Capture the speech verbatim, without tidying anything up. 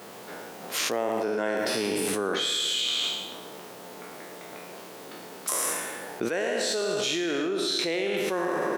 from the nineteenth verse. Then some Jews came from